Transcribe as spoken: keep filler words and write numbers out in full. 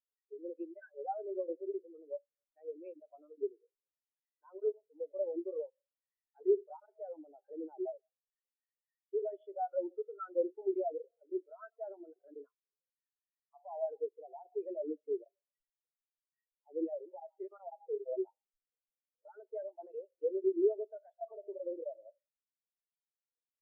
எங்களுக்கு இல்லை, ஏதாவது நீங்க ஒரு உபதேசம் பண்ணுங்க, நாங்க என்ன என்ன பண்ணணும்னு சொல்லுங்க, நாங்களும் உங்க கூட வந்துடுறோம். அதே பிராணத்தியாகம் பண்ண கிளம்பினா அல்ல, தீபாஷிக்காரரை விட்டுட்டு நாங்க இருக்க முடியாது, அப்படி பிராணத்தியாகம் பண்ண கிளம்பினா. அப்போ அவருக்கு சில வார்த்தைகள் அருள் செய்வார். அதுல ரொம்ப ஆச்சரியமான வார்த்தைகள் எல்லாம். பிராணத்தியாகம் பண்ணி என்னுடைய வியோகத்தை கஷ்டப்படக்கூடாது கிடையாது.